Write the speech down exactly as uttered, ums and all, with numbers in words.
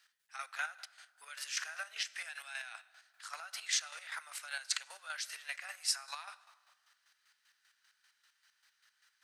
هاوکات وەرزشکارانیش پێیان وایە خەڵاتی شاوەی حەمەفەرەج کە بۆ باشترینەکانی ساڵە